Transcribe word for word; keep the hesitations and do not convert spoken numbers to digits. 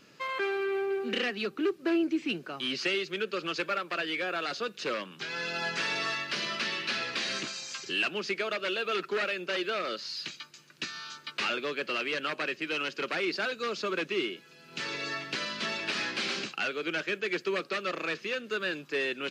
Radio Club veinticinco. Y seis minutos nos separan para llegar a las ocho. La música ahora del Level cuarenta y dos. Algo que todavía no ha aparecido en nuestro país. Algo sobre ti. Algo de una gente que estuvo actuando recientemente en nuestro